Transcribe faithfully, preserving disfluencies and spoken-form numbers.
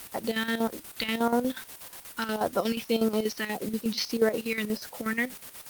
down, down. Uh, the only thing is that we can just see right here in this corner